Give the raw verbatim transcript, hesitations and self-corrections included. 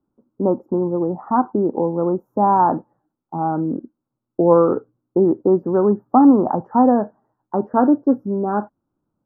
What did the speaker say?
makes me really happy or really sad, um, or is, is really funny. I try to, I try to just naturally